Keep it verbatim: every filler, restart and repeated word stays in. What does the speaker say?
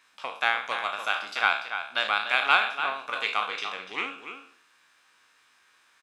ថតតាមប្រវត្តិសាស្ត្រជាច្រើនដែលបានកើតឡើងក្នុងប្រទេសកម្ពុជាទាំងមូល